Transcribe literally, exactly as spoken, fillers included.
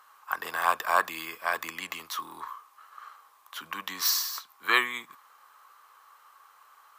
And then I had, I had, a, I had a lead-in to, to do this very